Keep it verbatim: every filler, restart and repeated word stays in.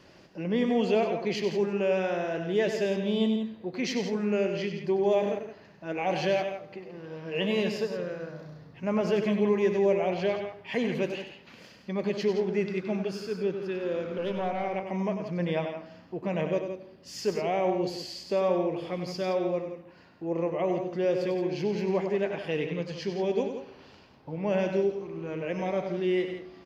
الميموزة وكيشوفوا الياسمين وكيشوفوا الجد الدوار العرجاء. يعني حنا مازال كنقولوا لي دوار العرجاء حي الفتح. كما كتشوفوا بديت لكم بالعماره رقم ثمانية وكنهبط السبعه والسته والخمسه والربعه والثلاثه والجوج والواحد الى اخره. كما تشوفوا هادو هما هادو العمارات اللي